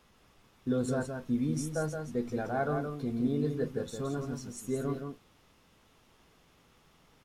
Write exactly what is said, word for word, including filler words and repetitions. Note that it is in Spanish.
Los activistas declararon que miles de personas asistieron